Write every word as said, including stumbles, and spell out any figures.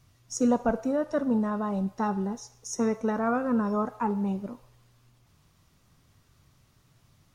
Si la partida terminaba en tablas, se declaraba ganador al negro.